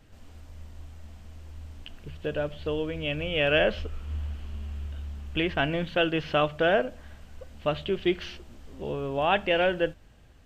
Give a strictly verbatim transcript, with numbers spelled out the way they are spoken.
Instead of showing any errors, please uninstall this software. First you fix what error that